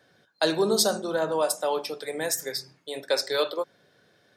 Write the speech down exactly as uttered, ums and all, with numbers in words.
Algunos han durado hasta ocho trimestres, mientras que otros